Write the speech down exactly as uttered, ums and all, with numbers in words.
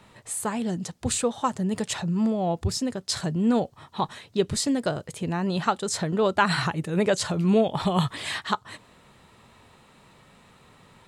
silent 不说话的那个沉默，不是那个承诺，也不是那个铁达尼号就沉入大海的那个沉默。好，